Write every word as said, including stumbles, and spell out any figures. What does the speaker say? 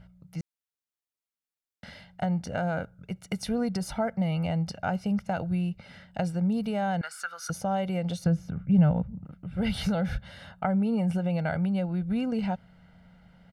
And uh, it's it's really disheartening. And I think that we, as the media and as civil society, and just as, you know, regular Armenians living in Armenia, we really have